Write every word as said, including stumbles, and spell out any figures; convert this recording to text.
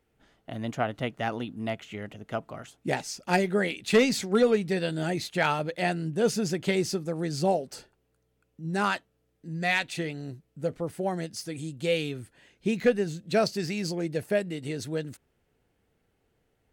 and then try to take that leap next year to the Cup cars. Yes, I agree. Chase really did a nice job, and this is a case of the result not matching the performance that he gave. He could have just as easily defended his win.